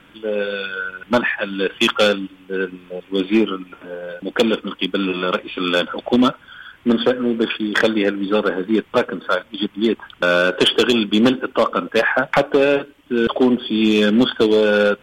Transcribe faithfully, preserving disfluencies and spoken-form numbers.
منح الثقة الوزير المكلف من قبل رئيس الحكومة من شأنه باش يخليها الوزارة هذه تراكم ساعة الإيجابيات تشتغل بملء الطاقة نتاعها حتى تكون في مستوى